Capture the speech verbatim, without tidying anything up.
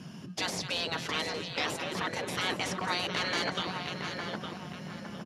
Just being a friend, asking for consent is great, and then